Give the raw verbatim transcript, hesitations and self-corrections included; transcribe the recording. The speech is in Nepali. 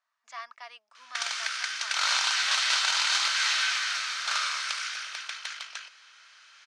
जानकारी गुमाएका छन्।